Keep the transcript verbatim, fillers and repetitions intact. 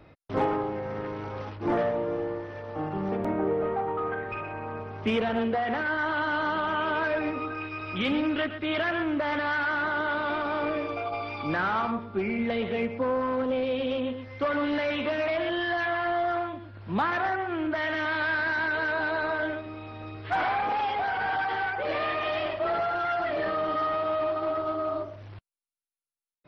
பிறந்த நாள் இன்று பிறந்த நாள், நாம் பிள்ளைகள் போலே தொல்லைகள் எல்லாம் மறந்த நாள்.